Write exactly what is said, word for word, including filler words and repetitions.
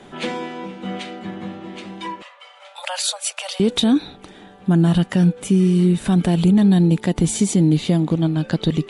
Mirarisontsika rehetra manaraka an'ity fandalinana ny katesizm'ny fiangonana katolika